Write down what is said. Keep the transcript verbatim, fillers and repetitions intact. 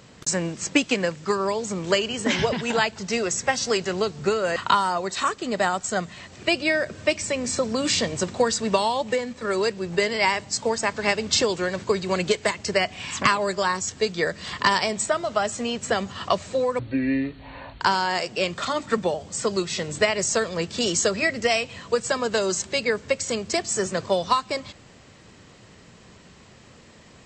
And speaking of girls and ladies and what we like to do, especially to look good, uh, we're talking about some figure fixing solutions. Of course, we've all been through it. We've been at, of course, after having children. Of course, you want to get back to that right. hourglass figure. Uh, and some of us need some affordable Uh, and comfortable solutions. That is certainly key. So here today with some of those figure fixing tips is Nicole Hawken.